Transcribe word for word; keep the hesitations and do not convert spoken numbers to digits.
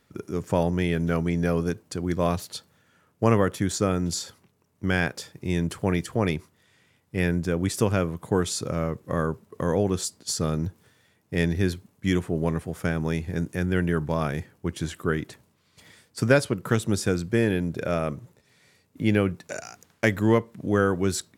that follow me and know me know that we lost one of our two sons, Matt, in twenty twenty. And uh, we still have, of course, uh, our our oldest son and his beautiful, wonderful family, and, and they're nearby, which is great. So that's what Christmas has been. And, um, you know, I grew up where it was